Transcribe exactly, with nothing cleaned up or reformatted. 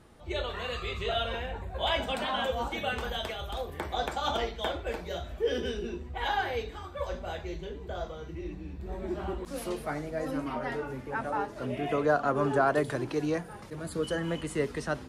ये लोग मेरे पीछे आ रहे हैं। ओए छोटा मैं उसकी बैंड बजा के आता हूँ। अच्छा है कौन बन गया? हाय कॉकरोच पार्टी जिंदाबाद। सो फाइनली गाइस हमारा जो वीकेंड था कंप्लीट हो गया। अब हम जा रहे हैं घर के लिए। मैं सोचा मैं किसी एक के साथ